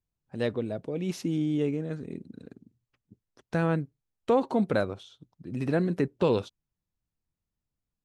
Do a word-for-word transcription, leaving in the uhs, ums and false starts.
Allá con la policía, que no sé, estaban todos comprados, literalmente todos.